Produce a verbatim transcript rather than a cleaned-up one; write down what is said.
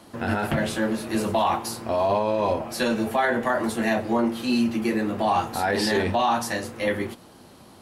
Uh-huh. The fire service is a box. Oh. So the fire departments would have one key to get in the box. I and see. And that box has every key.